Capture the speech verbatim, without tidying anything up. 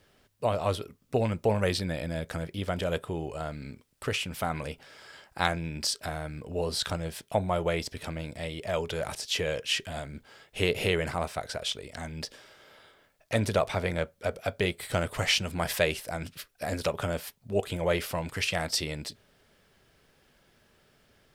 I was born and born and raised in a, in a kind of evangelical um, Christian family, and um, was kind of on my way to becoming a elder at a church um, here here in Halifax actually, and ended up having a, a, a big kind of question of my faith, and ended up kind of walking away from Christianity and